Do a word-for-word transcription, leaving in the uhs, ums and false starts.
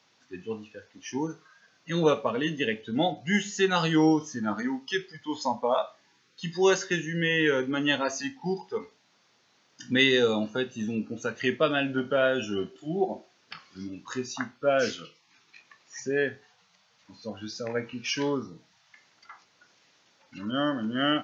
C'était dur d'y faire quelque chose. Et on va parler directement du scénario. Scénario qui est plutôt sympa, qui pourrait se résumer de manière assez courte. Mais euh, en fait, ils ont consacré pas mal de pages pour. Le nom précis de page, c'est... On sort que je serve à quelque chose.